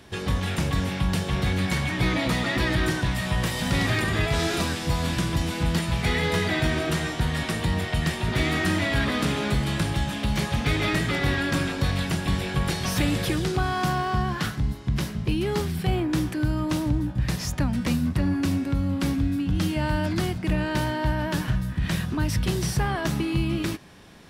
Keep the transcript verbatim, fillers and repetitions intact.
Quem sabe